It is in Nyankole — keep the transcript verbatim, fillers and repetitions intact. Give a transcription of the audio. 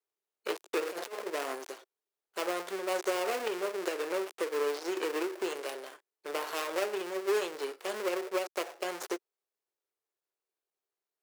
Ekicweka ky'okubanza abantu nibazaarwa baine obugabo n'obushobozi ebirikwingana nibahangwa baine obwengye kandi barikubaasa kutandika